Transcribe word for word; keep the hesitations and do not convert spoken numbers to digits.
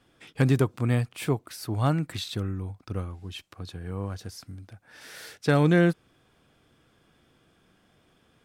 현디 덕분에 추억 소환 그 시절로 돌아가고 싶어져요 하셨습니다. 자, 오늘